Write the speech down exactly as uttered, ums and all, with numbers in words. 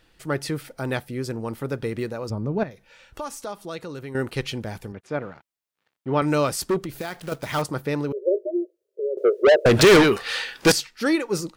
for my two uh, nephews and one for the baby that was on the way. Plus stuff like a living room, kitchen, bathroom, et cetera. You want to know a spoopy fact about the house my family was in? Yes, I do. The street it was